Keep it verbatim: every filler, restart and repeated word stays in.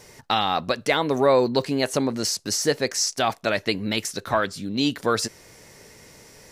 Uh, but down the road, looking at some of the specific stuff that I think makes the cards unique versus